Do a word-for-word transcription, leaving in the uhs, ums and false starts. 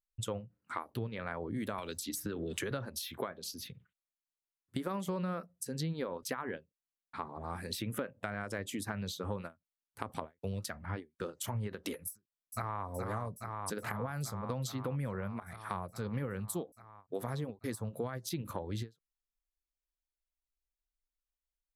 中好，多年来我遇到了几次我觉得很奇怪的事情。比方说呢，曾经有家人好啦，很兴奋，大家在聚餐的时候呢，他跑来跟我讲他有一个创业的点子啊，我要啊，这个台湾什么东西都没有人买啊，这个没有人做，我发现我可以从国外进口一些